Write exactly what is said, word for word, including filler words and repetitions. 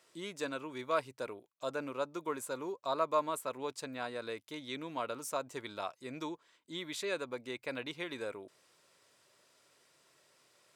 ಈ ಜನರು ವಿವಾಹಿತರು, ಅದನ್ನು ರದ್ದುಗೊಳಿಸಲು ಅಲಬಾಮಾ ಸರ್ವೋಚ್ಛ ನ್ಯಾಯಾಲಯಕ್ಕೆ ಏನೂ ಮಾಡಲು ಸಾಧ್ಯವಿಲ್ಲ, ಎಂದು ಈ ವಿಷಯದ ಬಗ್ಗೆ ಕೆನಡಿ ಹೇಳಿದರು.